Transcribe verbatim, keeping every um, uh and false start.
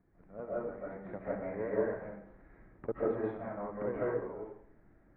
and other things come in here and put this in on your table.